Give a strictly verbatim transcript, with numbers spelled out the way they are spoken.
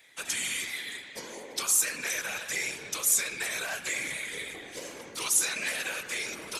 To se ne radi, to se ne radi, to se ne radi, to